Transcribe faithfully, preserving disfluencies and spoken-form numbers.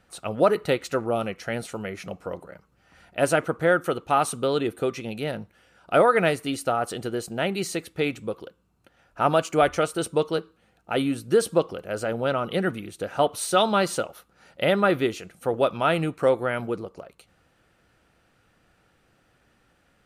on what it takes to run a transformational program. As I prepared for the possibility of coaching again, I organized these thoughts into this ninety-six page booklet. How much do I trust this booklet? I used this booklet as I went on interviews to help sell myself and my vision for what my new program would look like.